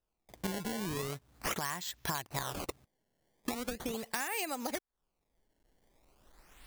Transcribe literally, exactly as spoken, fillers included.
slash podcast. Number thirteen, I am a